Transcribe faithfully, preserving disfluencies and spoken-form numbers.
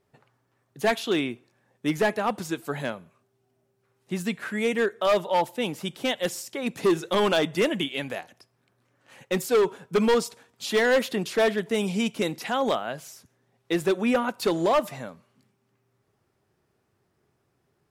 It's actually the exact opposite for him. He's the creator of all things. He can't escape his own identity in that. And so the most cherished and treasured thing he can tell us is that we ought to love him.